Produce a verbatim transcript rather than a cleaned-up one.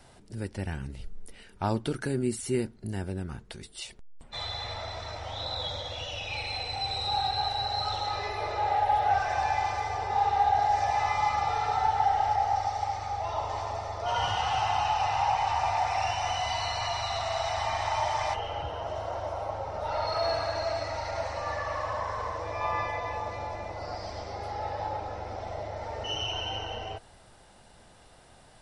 Veterani. Autorka emisije Nevena Matović.